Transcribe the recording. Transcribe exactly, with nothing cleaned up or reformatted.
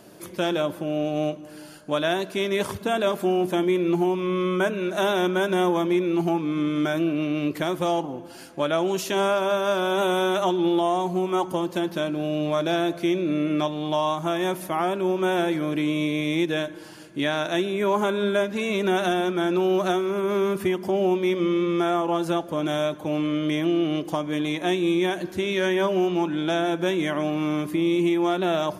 اختلفوا ولكن اختلفوا فمنهم من آمن ومنهم من كفر ولو شاء الله ما اقتتلوا ولكن الله يفعل ما يريد يا أيها الذين آمنوا أنفقوا مما رزقناكم من قبل أن يأتي يوم لا بيع فيه ولا